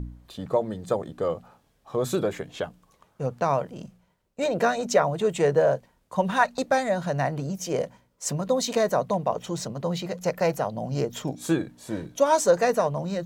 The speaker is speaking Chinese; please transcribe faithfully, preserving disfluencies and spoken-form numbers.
提供民众一个合适的选项。有道理，因为你刚刚一讲，我就觉得恐怕一般人很难理解，什么东西该找动保处，什么东西该该找农业处，是是抓蛇该找农业